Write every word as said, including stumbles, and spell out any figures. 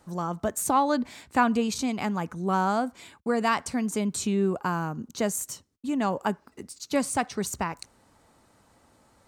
love, but solid foundation and like love, where that turns into um, just, you know, a, it's just such respect.